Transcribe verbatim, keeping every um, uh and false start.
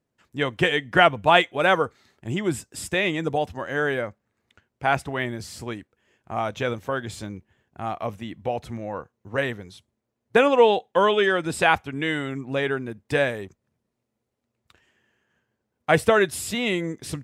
you know, get, grab a bite, whatever. And he was staying in the Baltimore area, passed away in his sleep. Uh, Jaylon Ferguson uh, of the Baltimore Ravens. Then a little earlier this afternoon, later in the day, I started seeing some